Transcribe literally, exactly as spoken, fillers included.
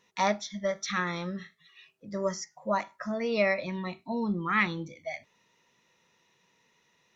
At the time, it was quite clear in my own mind that